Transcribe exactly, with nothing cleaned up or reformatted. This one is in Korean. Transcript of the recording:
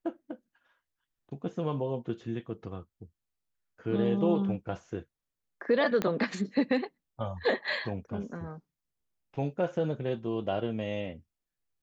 돈까스만 먹으면 또 질릴 것도 같고. 그래도 음, 돈까스. 그래도 돈까스. 어, 돈, 돈까스. 어, 돈까스는 그래도 나름의